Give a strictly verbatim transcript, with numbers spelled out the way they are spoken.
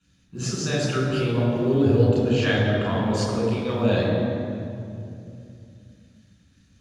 Missus Nestor came up the little hill to the shack where Tom was clicking away.